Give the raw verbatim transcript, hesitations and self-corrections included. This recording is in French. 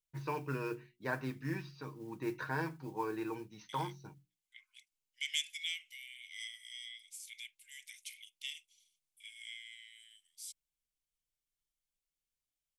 exemple, il y a des bus ou des trains pour les longues distances?